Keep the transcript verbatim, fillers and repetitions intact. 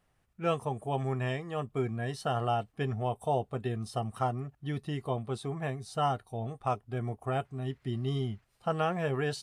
เรื่องของความหุนแหงย้อนปืนในสหรัฐเป็นหัวข้อประเด็นสำคัญอยู่ที่กองประชุมแห่งชาติของพรรคเดโมแครตในปีนี้ท่านนางแฮริส